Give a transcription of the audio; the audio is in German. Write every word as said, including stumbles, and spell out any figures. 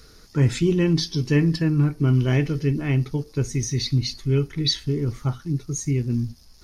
Bei vielen Studenten hat man leider den Eindruck, dass sie sich nicht wirklich für ihr Fach interessieren.